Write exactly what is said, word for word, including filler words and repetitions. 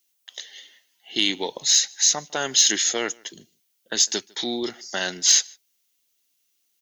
He was sometimes referred to as the poor man's